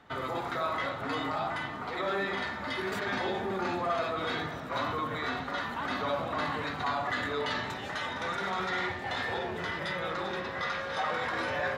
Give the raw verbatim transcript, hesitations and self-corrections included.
এবারে মণ্ডপে যখন ভাব ছিল